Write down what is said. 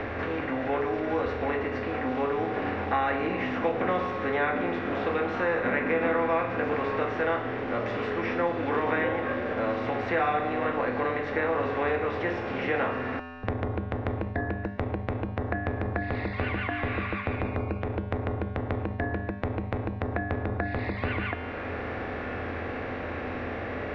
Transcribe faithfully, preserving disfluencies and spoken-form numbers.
důvodů, z politických důvodů a jejich schopnost nějakým způsobem se regenerovat nebo dostat se na příslušnou úroveň sociálního nebo ekonomického rozvoje je prostě stížena.